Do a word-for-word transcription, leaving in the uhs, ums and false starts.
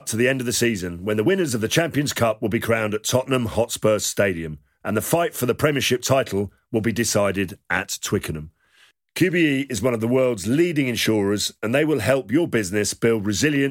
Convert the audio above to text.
to the end of the season, when the winners of the Champions Cup will be crowned at Tottenham Hotspur Stadium, and the fight for the Premiership title will be decided at Twickenham. Q B E is one of the world's leading insurers, and they will help your business build resilient